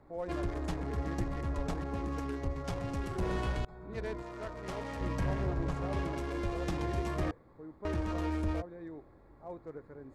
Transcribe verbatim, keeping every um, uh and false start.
Pojma da smo veliki kao veliki. Nije reći čak ni opštini komunalnim stavljama koje su velike, koji u prvi plan stavljaju autoreferencijal.